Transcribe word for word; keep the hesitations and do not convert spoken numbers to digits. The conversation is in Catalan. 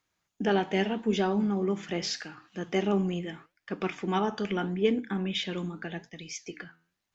De la terra pujava una olor fresca, de terra humida, que perfumava tot l'ambient amb eixa aroma característica.